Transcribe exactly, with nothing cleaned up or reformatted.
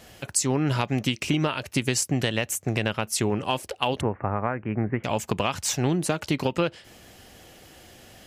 Aktionen haben die Klimaaktivisten der letzten Generation, oft Autofahrer, gegen sich aufgebracht. Nun sagt die Gruppe,